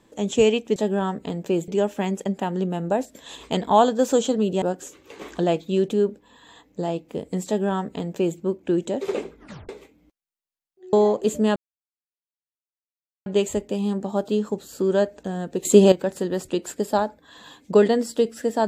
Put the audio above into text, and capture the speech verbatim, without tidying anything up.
and share it with Instagram and Facebook, your friends and family members, and all of the social media networks like YouTube, like Instagram and Facebook, Twitter. तो इसमें आप देख सकते हैं बहुत ही खूबसूरत pixie hair cut silver स्ट्रिक्स के साथ, गोल्डन स्ट्रिक्स के साथ